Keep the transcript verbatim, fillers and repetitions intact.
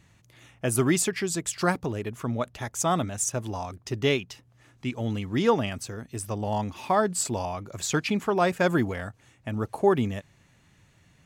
as the researchers extrapolated from what taxonomists have logged to date. The only real answer is the long, hard slog of searching for life everywhere and recording it